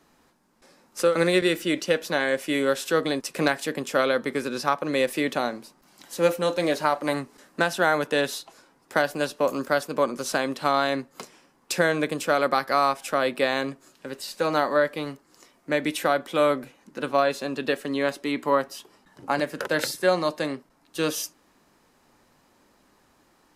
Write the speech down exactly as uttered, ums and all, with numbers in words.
So I'm going to give you a few tips now if you are struggling to connect your controller, because it has happened to me a few times. So if nothing is happening, mess around with this, pressing this button, pressing the button at the same time, turn the controller back off, try again. If it's still not working, maybe try plug the device into different U S B ports, and if it, there's still nothing, just